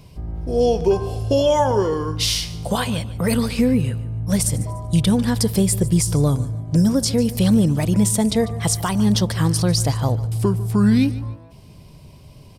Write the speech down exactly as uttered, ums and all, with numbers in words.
Oh, the horror! Shh, quiet, or it'll hear you. Listen, you don't have to face the beast alone. The Military Family and Readiness Center has financial counselors to help. For free?